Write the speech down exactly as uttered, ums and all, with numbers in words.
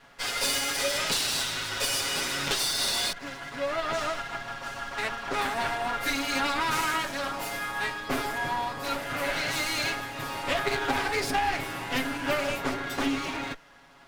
Everybody say, and make me